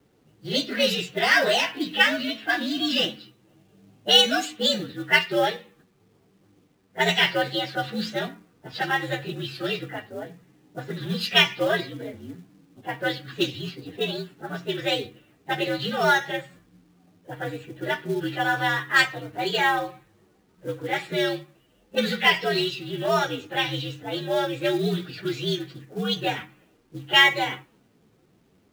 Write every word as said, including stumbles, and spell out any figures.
Direito registral é aplicar o direito de família vigente. É, nós temos no cartório, cada cartório tem a sua função, as chamadas atribuições do cartório. Nós temos muitos cartórios no Brasil, cartórios por serviços diferentes. Então nós temos aí tabelião de notas, para fazer escritura pública, lavar ata notarial, procuração. Temos o cartório registro de imóveis, para registrar imóveis, é o único exclusivo que cuida de cada